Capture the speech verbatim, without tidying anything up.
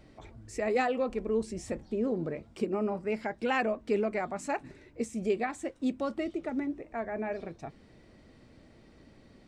Si hay algo que produce incertidumbre, que no nos deja claro qué es lo que va a pasar, es si llegase hipotéticamente a ganar el rechazo.